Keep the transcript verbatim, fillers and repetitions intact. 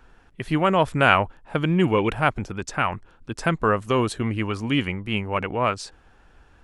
If he went off now, heaven knew what would happen to the town, the temper of those whom he was leaving being what it was.